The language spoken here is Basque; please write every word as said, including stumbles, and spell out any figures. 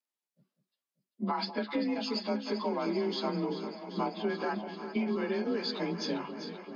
Bazterkeria sustatzeko balio izan du, batzuetan hiru eredu eskaintzea.